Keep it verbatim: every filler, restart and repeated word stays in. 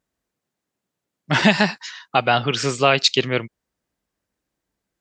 Ha, ben hırsızlığa hiç girmiyorum.